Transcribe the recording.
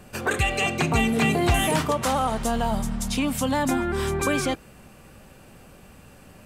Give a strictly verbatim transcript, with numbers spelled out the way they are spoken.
Chinfulema,